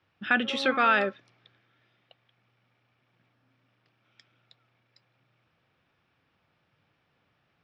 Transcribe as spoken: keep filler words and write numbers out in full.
How did you survive?